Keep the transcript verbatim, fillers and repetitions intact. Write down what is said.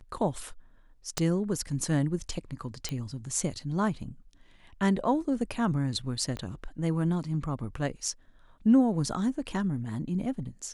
Koff still was concerned with technical details of the set and lighting, and although the cameras were set up, they were not in proper place, nor was either cameraman in evidence.